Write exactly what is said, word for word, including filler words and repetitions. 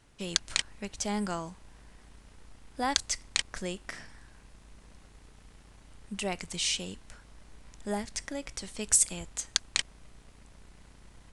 shape, rectangle. Left click, drag the shape. Left click to fix it.